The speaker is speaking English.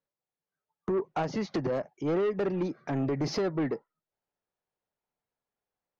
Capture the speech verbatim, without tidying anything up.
To assist the elderly and disabled.